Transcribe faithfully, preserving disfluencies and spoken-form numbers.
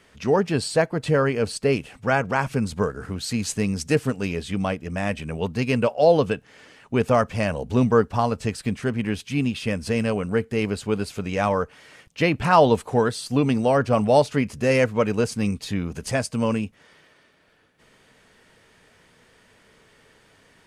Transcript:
Georgia's Secretary of State, Brad Raffensperger, who sees things differently, as you might imagine, and we'll dig into all of it with our panel. Bloomberg Politics contributors Jeannie Sheehan Zaino and Rick Davis with us for the hour. Jay Powell, of course, looming large on Wall Street today. Everybody listening to the testimony.